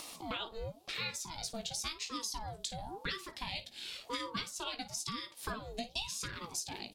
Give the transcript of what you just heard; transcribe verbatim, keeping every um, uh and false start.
mountain passes, which essentially serve to bifurcate the west side of the state from the east side of the state.